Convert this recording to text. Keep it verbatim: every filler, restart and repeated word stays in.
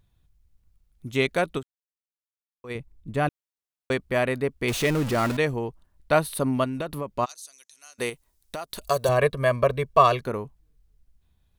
ਜੇਕਰ ਤੁਸੀਂ ਹੋਏ ਜਾਂ ਹੋਏ ਪਿਆਰੇ ਦੇ ਪੇਸ਼ੇ ਨੂੰ ਜਾਣਦੇ ਹੋ, ਤਾਂ ਸਬੰਧਤ ਵਪਾਰ ਸੰਗਠਨਾਂ ਦੇ ਤੱਥ ਅਧਾਰਿਤ ਮੈਂਬਰ ਦੀ ਭਾਲ ਕਰੋ।